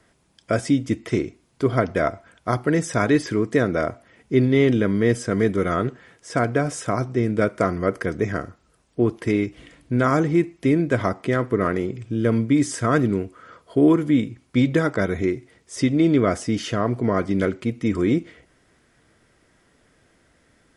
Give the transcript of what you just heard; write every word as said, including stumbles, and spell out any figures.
ਅਸੀਂ ਜਿੱਥੇ ਤੁਹਾਡਾ ਆਪਣੇ ਸਾਰੇ ਸਰੋਤਿਆਂ ਦਾ ਇੰਨੇ ਲੰਮੇ ਸਮੇਂ ਦੌਰਾਨ ਸਾਡਾ ਸਾਥ ਦੇਣ ਦਾ ਧੰਨਵਾਦ ਕਰਦੇ ਹਾਂ, ਉੱਥੇ ਨਾਲ ਹੀ ਤਿੰਨ ਦਹਾਕਿਆਂ ਪੁਰਾਣੀ ਲੰਬੀ ਸਾਂਝ ਨੂੰ ਹੋਰ ਵੀ ਪੀਡਾ ਕਰ ਰਹੇ ਸਿਡਨੀ ਨਿਵਾਸੀ ਸ਼ਾਮ ਕੁਮਾਰ ਜੀ ਨਾਲ ਕੀਤੀ ਹੋਈ